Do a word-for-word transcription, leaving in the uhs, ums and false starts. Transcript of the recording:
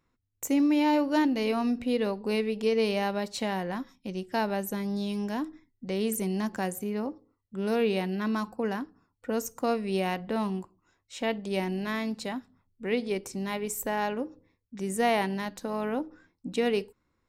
Ttiimu ya Uganda ey'omupiira ogw'ebigere ey'abakyala eriko abazannyi nga Daisy Nakaziro, Gloria Namakula, Proscovia Adongo, Shadia Nancha, Bridget Nabisaalu, Desire Natoro, Jolly